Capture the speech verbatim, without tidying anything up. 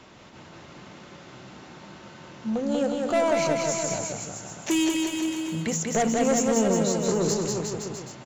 Мне кажется, ты бесполезное устройство.